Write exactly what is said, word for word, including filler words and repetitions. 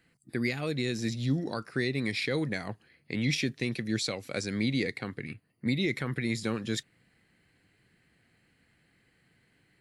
The reality is, is you are creating a show now, and you should think of yourself as a media company. Media companies don't just